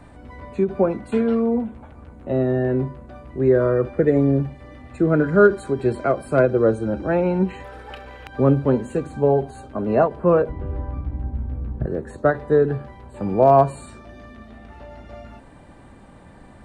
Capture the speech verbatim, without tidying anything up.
two point two, and we are putting two hundred hertz, which is outside the resonant range. one point six volts on the output, as expected, some loss.